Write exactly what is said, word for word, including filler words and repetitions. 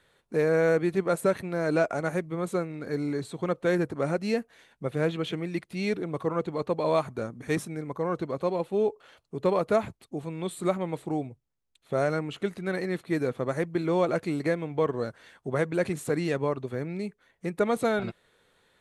آه، بتبقى سخنة، لا انا احب مثلا السخونة بتاعتها تبقى هادية، ما فيهاش بشاميل كتير، المكرونة تبقى طبقة واحدة، بحيث ان المكرونة تبقى طبقة فوق وطبقة تحت وفي النص لحمة مفرومة. فانا مشكلتي ان انا انف كده، فبحب اللي هو الاكل اللي جاي من بره، وبحب الاكل السريع برضه، فاهمني؟ انت مثلا